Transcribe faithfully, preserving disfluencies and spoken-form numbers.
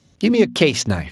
Give me a case knife.